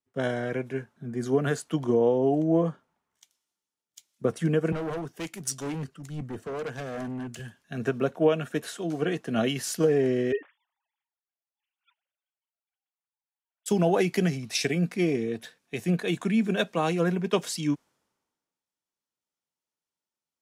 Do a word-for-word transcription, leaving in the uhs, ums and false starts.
Bird. And this one has to go. But you never know how thick it's going to be beforehand. And the black one fits over it nicely. So now I can heat shrink it. I think I could even apply a little bit of C U.